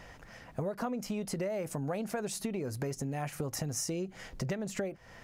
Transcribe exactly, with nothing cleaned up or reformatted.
And we're coming to you today from Rainfeather Studios based in Nashville, Tennessee to demonstrate